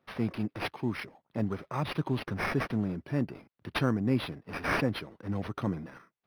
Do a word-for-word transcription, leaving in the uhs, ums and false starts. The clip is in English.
thinking is crucial, and with obstacles consistently impending, determination is essential in overcoming them.